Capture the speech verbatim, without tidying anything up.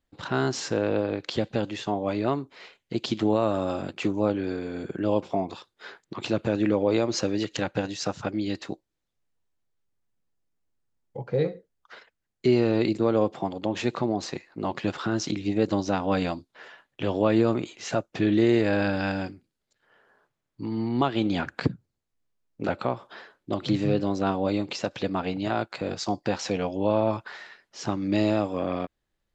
prince euh, qui a perdu son royaume et qui doit, euh, tu vois, le, le reprendre. Donc, il a perdu le royaume, ça veut dire qu'il a perdu sa famille et tout. Ok. Et euh, il doit le reprendre. Donc, je vais commencer. Donc, le prince, il vivait dans un royaume. Le royaume, il s'appelait euh, Marignac. D'accord? Donc, il vivait Mhm. dans un royaume qui s'appelait Marignac. Euh, Son père, c'est le roi. Sa mère, euh,